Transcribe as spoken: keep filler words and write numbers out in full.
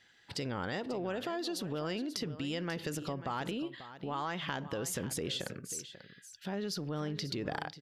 acting on it, but what if I was just willing to be in my physical body while I had those sensations? If I was just willing to do that.